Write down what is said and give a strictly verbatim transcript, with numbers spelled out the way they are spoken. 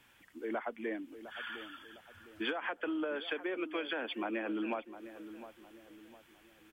الى حد الان الى حد الان جا حتى الشباب ما توجهش معناها للماتش معناها للماتش